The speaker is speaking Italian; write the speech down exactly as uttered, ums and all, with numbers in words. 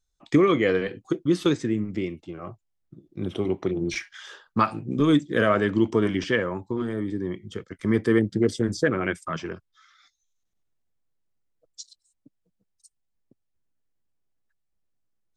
ti volevo chiedere, que- visto che siete in venti, no? Nel tuo gruppo di amici, ma dove eravate il gruppo del liceo? Come vi siete, cioè, perché mettere venti persone insieme non è facile.